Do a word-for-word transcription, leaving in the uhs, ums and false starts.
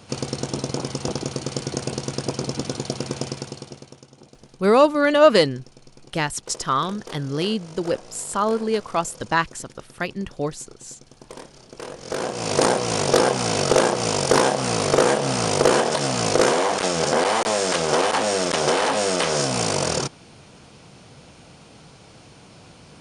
"We're over an oven," gasped Tom, and laid the whip solidly across the backs of the frightened horses.